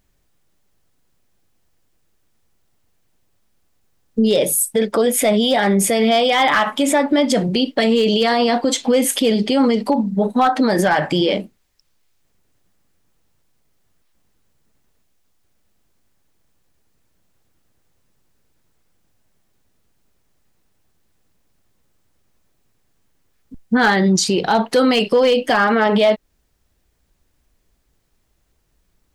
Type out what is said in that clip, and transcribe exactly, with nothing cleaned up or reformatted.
Yes, बिल्कुल सही answer है यार। आपके साथ मैं जब भी पहेलियां या कुछ क्विज खेलती हूँ मेरे को बहुत मजा आती है। हाँ जी, अब तो मेरे को एक काम आ गया।